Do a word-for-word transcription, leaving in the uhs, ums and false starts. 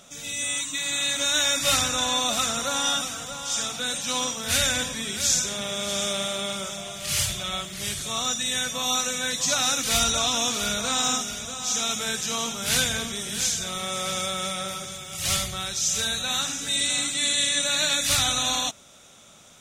کربلا برم شب جمعه بیشتر همش دلم میگیره برا